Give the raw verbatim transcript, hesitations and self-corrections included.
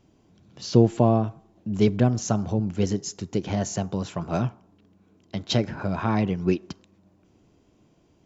So far, they've done some home visits to take hair samples from her and check her height and weight.